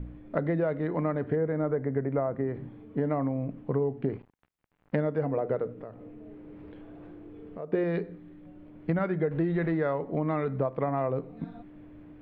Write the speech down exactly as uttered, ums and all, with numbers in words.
ਅੱਗੇ ਜਾ ਕੇ ਉਹਨਾਂ ਨੇ ਫਿਰ ਇਹਨਾਂ ਦੇ ਅੱਗੇ ਗੱਡੀ ਲਾ ਕੇ ਇਹਨਾਂ ਨੂੰ ਰੋਕ ਕੇ ਇਹਨਾਂ 'ਤੇ ਹਮਲਾ ਕਰ ਦਿੱਤਾ ਅਤੇ ਇਹਨਾਂ ਦੀ ਗੱਡੀ ਜਿਹੜੀ ਆ ਉਹਨਾਂ ਦਾਤਰਾਂ ਨਾਲ